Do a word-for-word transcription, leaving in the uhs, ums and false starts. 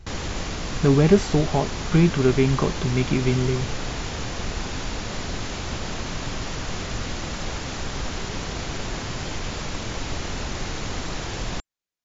The weather's so hot, pray to the rain god to make it rain leh.